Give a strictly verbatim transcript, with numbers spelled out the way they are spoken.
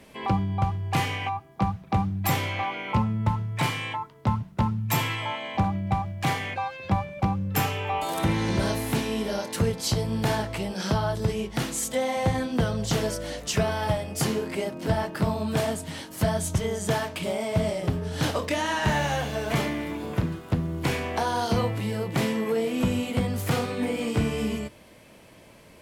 I can hardly stand. I'm just trying to get back home as fast as I can. Oh girl, I hope you'll be waiting for me.